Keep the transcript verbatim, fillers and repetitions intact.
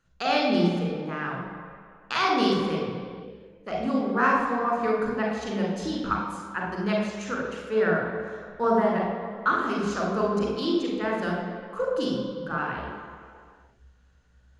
Anything now, anything, that you'll raffle off your collection of teapots at the next church fair, or that I shall go to Egypt as a cookie guy.